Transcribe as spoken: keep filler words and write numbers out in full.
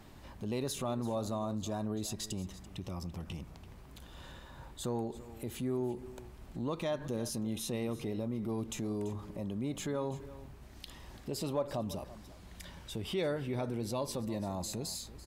The latest run was on January sixteenth, two thousand thirteen. So if you look at this and you say, okay, let me go to endometrial, this is what comes up. So here you have the results of the analysis.